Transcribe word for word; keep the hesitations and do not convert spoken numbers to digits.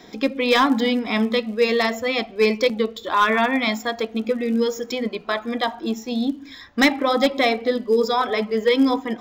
Okay, Priya doing M Tech V L S I at Vailtech, Doctor R R and S R Technical University, the Department of E C E. My project title goes on like designing of an